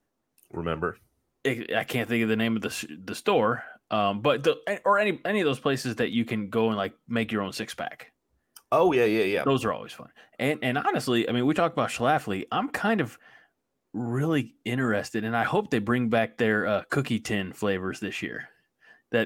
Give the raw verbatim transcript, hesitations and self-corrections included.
Remember? I can't think of the name of the the store, um, but the, or any any of those places that you can go and like make your own six pack. Oh yeah, yeah, yeah. Those are always fun. And and honestly, I mean, we talk about Schlafly. I'm kind of really interested, and I hope they bring back their uh, cookie tin flavors this year. That